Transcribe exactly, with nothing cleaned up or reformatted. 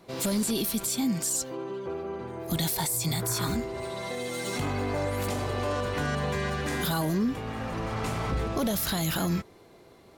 Wollen Sie Effizienz oder Faszination? Raum oder Freiraum?